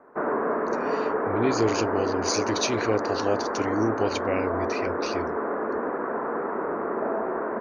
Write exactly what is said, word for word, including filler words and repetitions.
Миний зорилго бол өрсөлдөгчийнхөө толгой дотор юу болж байгааг мэдэх явдал юм.